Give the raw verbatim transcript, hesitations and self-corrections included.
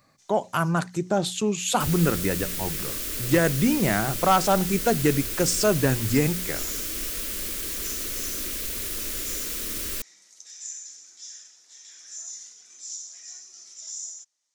kok anak kita susah bener diajak ngobrol. Jadinya perasaan kita jadi kesel dan jengkel.